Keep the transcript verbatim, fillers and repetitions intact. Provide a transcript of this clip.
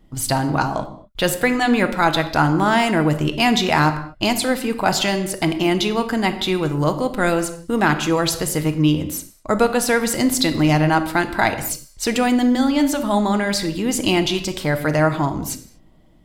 was done well. Just bring them your project online or with the Angie app, answer a few questions, and Angie will connect you with local pros who match your specific needs. Or book a service instantly at an upfront price. So join the millions of homeowners who use Angie to care for their homes.